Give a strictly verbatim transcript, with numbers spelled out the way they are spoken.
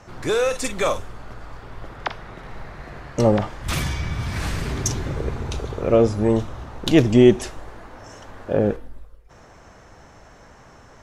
Good to go. Dobra. Rozwiń. Git, git.